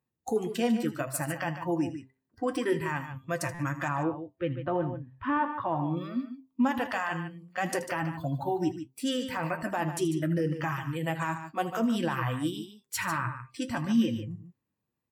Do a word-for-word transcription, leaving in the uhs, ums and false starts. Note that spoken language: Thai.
คุมเข้มเกี่ยวกับสถานการณ์โควิดผู้ที่เดินทางมาจากมาเก๊าเป็นต้นภาพของมาตรการการจัดการของโควิดที่ทางรัฐบาลจีนดำเนินการเนี่ยนะคะมันก็มีหลายฉากที่ทำให้เห็น